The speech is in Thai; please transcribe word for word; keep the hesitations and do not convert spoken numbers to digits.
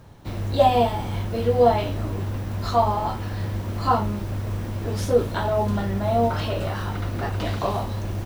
แย่ไปด้วยพอความรู้สึกอารมณ์มันไม่โอเคอะค่ะแบบเนี้ยก็